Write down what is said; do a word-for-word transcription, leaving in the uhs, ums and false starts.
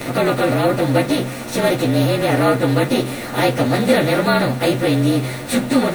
ఒకనొకరు రావటం బట్టి చివరికి నెహెమ్యా రావటం బట్టి ఆ యొక్క మందిర నిర్మాణం అయిపోయింది. చుట్టూ